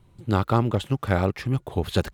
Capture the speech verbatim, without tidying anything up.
ناکام گژھنک خیال چھ مےٚ خوفزدہ۔